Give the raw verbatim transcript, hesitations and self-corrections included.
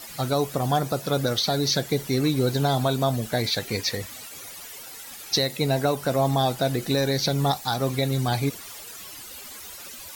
અગાઉ પ્રમાણપત્ર દર્શાવી શકે તેવી યોજના અમલમાં મુકાઈ શકે છે. ચેક ઇન અગાઉ કરવામાં આવતા ડિક્લેરેશનમાં આરોગ્યની માહિતી